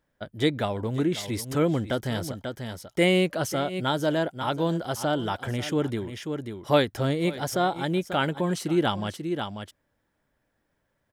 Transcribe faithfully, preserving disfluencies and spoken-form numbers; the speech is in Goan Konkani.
जें गांवडोंगरी श्रीस्थळ म्हणटा थंय आसा. तें एक आसा नाजाल्यार आगोंद आसा लाखणेश्वर देवूळ. हय थंय एक आसा आनी काणकोण श्री रामा